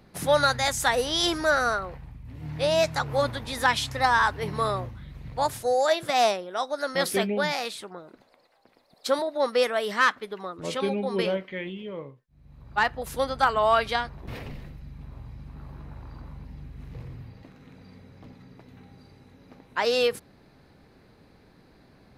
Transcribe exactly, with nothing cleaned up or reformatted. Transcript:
Fona dessa aí, irmão. Eita, gordo desastrado, irmão. Qual foi, velho? Logo no meu Batendo... sequestro, mano. Chama o bombeiro aí, rápido, mano. Batendo Chama o bombeiro. Um aí, ó. Vai pro fundo da loja. Aí.